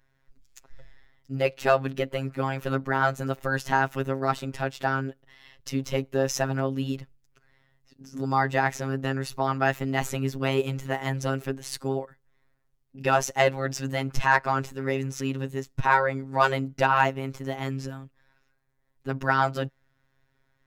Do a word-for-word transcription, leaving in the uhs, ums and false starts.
Nick Chubb would get things going for the Browns in the first half with a rushing touchdown to take the seven oh lead. Lamar Jackson would then respond by finessing his way into the end zone for the score. Gus Edwards would then tack onto the Ravens' lead with his powering run and dive into the end zone. The Browns would